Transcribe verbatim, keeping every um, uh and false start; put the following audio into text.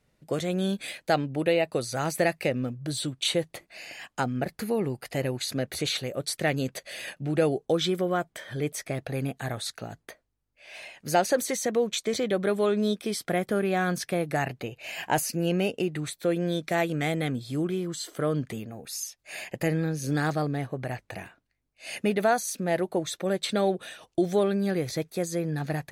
Koření tam bude jako zázrakem bzučet a mrtvolu, kterou jsme přišli odstranit, budou oživovat lidské plyny a rozklad. Vzal jsem si sebou čtyři dobrovolníky z pretoriánské gardy a s nimi i důstojníka jménem Julius Frontinus. Ten znával mého bratra. My dva jsme rukou společnou uvolnili řetězy na vrat